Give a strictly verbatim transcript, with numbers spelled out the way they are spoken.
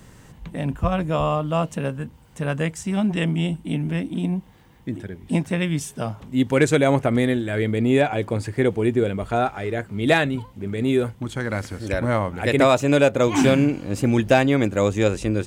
encarga la tra- traducción de mi inve- in- entrevista. entrevista. Y por eso le damos también la bienvenida al consejero político de la Embajada, Airaj Milani. Bienvenido. Muchas gracias. Claro. Muy amable. Aquí estaba haciendo la traducción en simultáneo mientras vos ibas haciendo